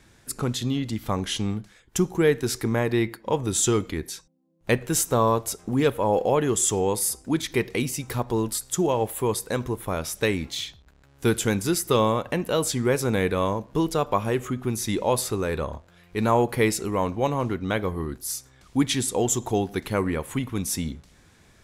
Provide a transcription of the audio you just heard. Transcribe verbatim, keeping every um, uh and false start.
continuity function to create the schematic of the circuit. At the start we have our audio source, which get A C coupled to our first amplifier stage. The transistor and L C resonator build up a high frequency oscillator, in our case around one hundred megahertz, which is also called the carrier frequency.